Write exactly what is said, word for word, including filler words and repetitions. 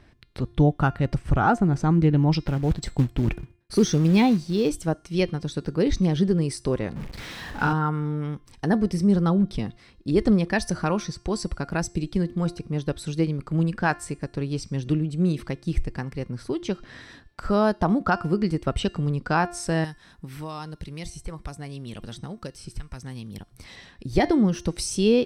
то, как эта фраза на самом деле может работать в культуре. Слушай, у меня есть в ответ на то, что ты говоришь, неожиданная история. Эм, она будет из мира науки, и это, мне кажется, хороший способ как раз перекинуть мостик между обсуждениями коммуникации, которые есть между людьми в каких-то конкретных случаях, к тому, как выглядит вообще коммуникация в, например, системах познания мира, потому что наука — это система познания мира. Я думаю, что все